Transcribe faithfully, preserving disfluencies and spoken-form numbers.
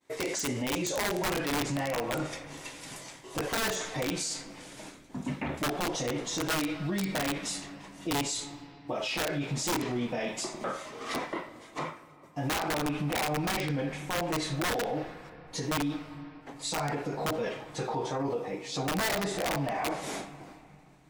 fixing these, all we're going to do is nail them. The first piece we'll put in, so the rebate is, well, sure, you can see the rebate, and that way we can get our measurement from this wall to the side of the cupboard to cut our other piece. So we'll nail this bit on now.